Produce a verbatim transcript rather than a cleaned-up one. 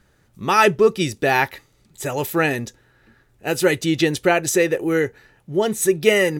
MyBookie's back. Tell a friend. That's right, D Gens. Proud to say that we're once again